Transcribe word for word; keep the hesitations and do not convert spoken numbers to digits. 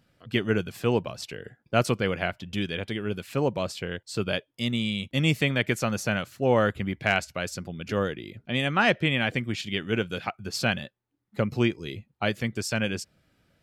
get rid of the filibuster. That's what they would have to do. They'd have to get rid of the filibuster so that any anything that gets on the Senate floor can be passed by a simple majority. I mean, in my opinion, I think we should get rid of the the Senate completely. I think the Senate is